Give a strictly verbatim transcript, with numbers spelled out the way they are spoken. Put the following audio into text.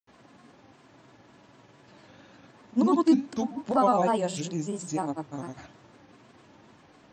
Ну ты тупая железяка.